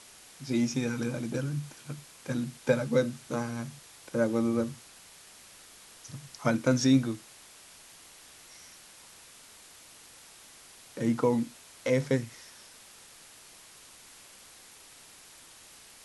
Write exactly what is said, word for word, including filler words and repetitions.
Sí, sí, dale, dale, te, la- te, la- te la cuento. Ajá, te la cuento. Dale. Faltan cinco. Ahí con F.